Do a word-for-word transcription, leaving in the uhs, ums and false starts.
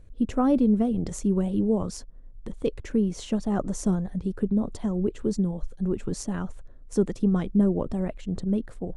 He tried in vain to see where he was. The thick trees shut out the sun, and he could not tell which was north and which was south, so that he might know what direction to make for.